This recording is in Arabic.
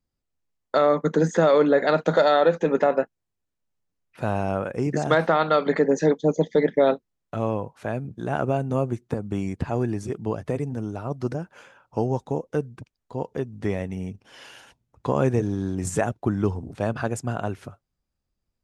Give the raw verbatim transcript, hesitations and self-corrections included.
اه كنت لسه هقول لك، انا افتكر عرفت البتاع ده. فايه بقى؟ سمعت عنه قبل كده، شكل مسلسل فاجر فعلا. اه فاهم. لا بقى ان هو بيت... بيتحول لذئب، واتاري ان اللي عضه ده هو قائد قائد يعني قائد ال- الذئاب كلهم، فاهم؟ حاجه اسمها الفا.